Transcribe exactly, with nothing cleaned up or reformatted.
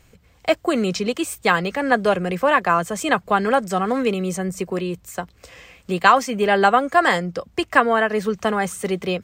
E quindi i cristiani che hanno a dormire fuori casa sino a quando la zona non viene messa in sicurezza. Le cause dell'allavancamento, piccamora risultano essere tre.